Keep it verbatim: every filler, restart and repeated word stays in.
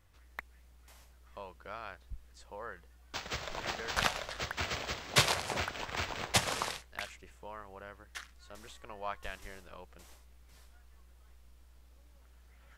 Oh god, it's horrid. Ash D four or whatever. So I'm just gonna walk down here in the open.